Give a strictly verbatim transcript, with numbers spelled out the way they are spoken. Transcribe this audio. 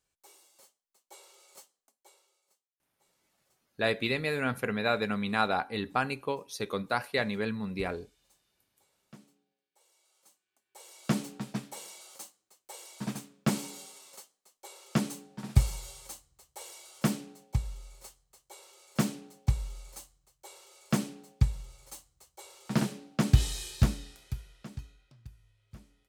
La epidemia de una enfermedad denominada el pánico se contagia a nivel mundial.